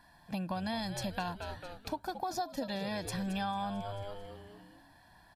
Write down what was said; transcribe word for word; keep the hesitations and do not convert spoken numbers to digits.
된 거는 제가 토크 콘서트를 작년